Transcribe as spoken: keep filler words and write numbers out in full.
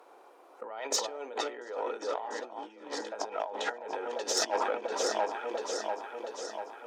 Rhinestone material is often used as an alternative to sequin.